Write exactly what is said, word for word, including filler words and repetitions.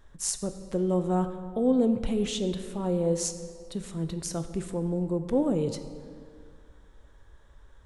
swept the lover, all impatient fires, to find himself before Mungo Boyd.